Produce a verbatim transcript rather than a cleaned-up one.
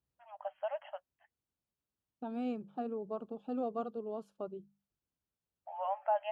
مكسرات حط. تمام، حلو برضه، حلوة برضه الوصفة دي. وأقوم بقى